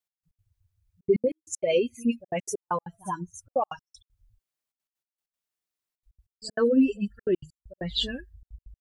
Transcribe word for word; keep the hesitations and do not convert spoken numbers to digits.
These days we press our thumbs crossed. Slowly increase pressure